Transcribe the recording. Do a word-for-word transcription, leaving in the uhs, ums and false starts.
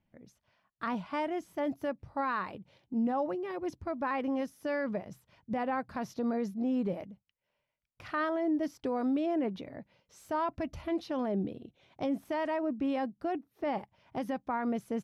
I had a sense of pride knowing I was providing a service that our customers needed. Colin, the store manager, saw potential in me and said I would be a good fit as a pharmacist